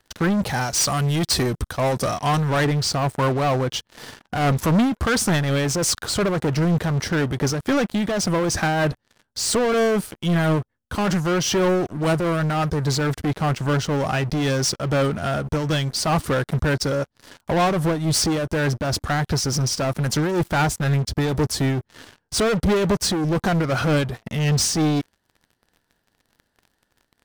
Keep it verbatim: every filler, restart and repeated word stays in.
screencasts on YouTube called uh, On Writing Software Well, which um, for me personally anyways, that's sort of like a dream come true, because I feel like you guys have always had sort of, you know, controversial, whether or not they deserve to be controversial, ideas about uh, building software compared to a lot of what you see out there as best practices and stuff. And it's really fascinating to be able to sort of be able to look under the hood and see